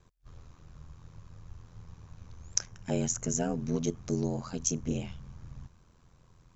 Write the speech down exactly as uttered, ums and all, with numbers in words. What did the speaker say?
а я сказал будет плохо тебе